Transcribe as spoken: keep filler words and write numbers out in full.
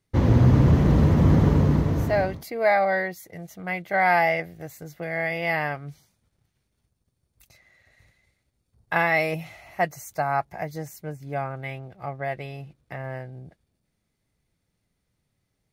So two hours into my drive, this is where I am. I had to stop. I just was yawning already, and